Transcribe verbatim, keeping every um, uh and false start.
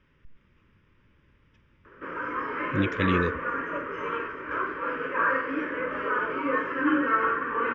Николины.